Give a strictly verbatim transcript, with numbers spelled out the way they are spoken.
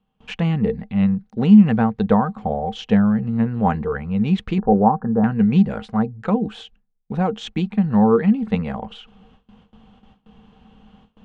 standing and leaning about the dark hall, staring and wondering, and these people walking down to meet us like ghosts, without speaking or anything else.